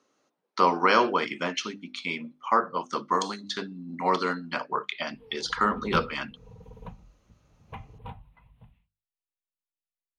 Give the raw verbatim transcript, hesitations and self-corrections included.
The railway eventually became part of the Burlington Northern Network and is currently abandoned.